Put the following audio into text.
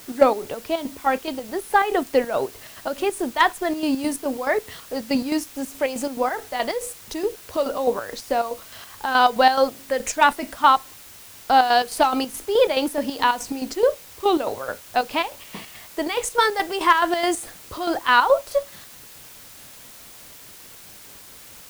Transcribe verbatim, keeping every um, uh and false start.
road, okay, and park it at the side of the road. Okay, so that's when you use the word, the use this phrasal verb, that is to pull over. So, uh, well, the traffic cop uh, saw me speeding, so he asked me to pull over. Okay, the next one that we have is pull out.